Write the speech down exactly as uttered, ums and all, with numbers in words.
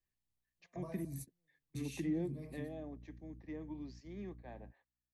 Tipo um, tri, base de um X, triângulo, né? é, Aquele, um tipo um triângulozinho, cara.